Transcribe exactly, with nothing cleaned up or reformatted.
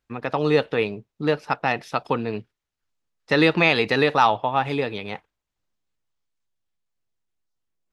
มันก็ต้องเลือกตัวเองเลือกสักใดสักคนหนึ่งจะเลือกแม่หรือจะเลือกเราเพราะเขาให้เลือกอย่างเงี้ย